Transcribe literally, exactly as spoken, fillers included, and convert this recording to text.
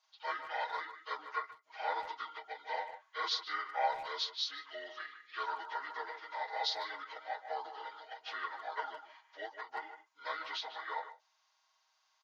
ಐಆರ್ಐ MTech ಭಾರತದಿಂದ ಬಂದ ಎಸ್ಎಆರ್ಎಸ್ಸಿಒವಿ ಎರಡು ತಳಿಗಳಲ್ಲಿನ ರಾಸಾಯನಿಕ ಮಾರ್ಪಾಡುಗಳನ್ನು ಅಧ್ಯಯನ ಮಾಡಲು ಪೋರ್ಟಬಲ್ ನೈಜ ಸಮಯ